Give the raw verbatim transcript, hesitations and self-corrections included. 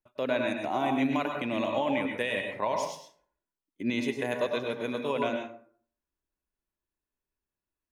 todenneet, että ai niin markkinoilla on jo T-Cross, niin sitten he totesivat, että no tuodaan